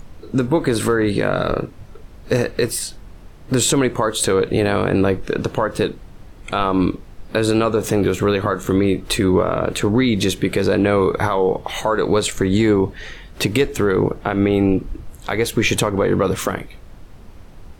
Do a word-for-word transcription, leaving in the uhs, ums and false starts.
the book is very, uh, it's, there's so many parts to it, you know, and like the, the part that, um, is another thing that was really hard for me to, uh, to read, just because I know how hard it was for you to get through. I mean, I guess we should talk about your brother Frank.